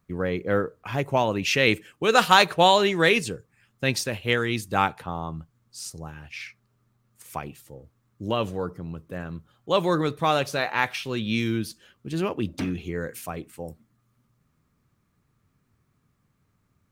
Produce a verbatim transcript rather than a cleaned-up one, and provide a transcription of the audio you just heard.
rate or high quality shave with a high quality razor. Thanks to harrys.com slash Fightful. Love working with them. Love working with products I actually use, which is what we do here at Fightful.